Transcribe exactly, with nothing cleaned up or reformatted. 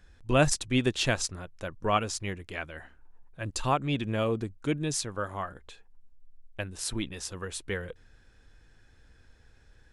Blessed be the chestnut that brought us near together, and taught me to know the goodness of her heart and the sweetness of her spirit.